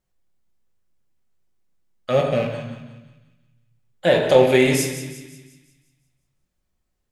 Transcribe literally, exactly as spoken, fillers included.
Aham. É, talvez.